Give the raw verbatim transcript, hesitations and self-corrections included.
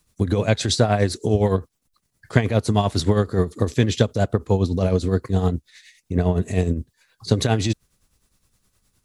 would go exercise or crank out some office work or, or finished up that proposal that I was working on, you know, and, and sometimes you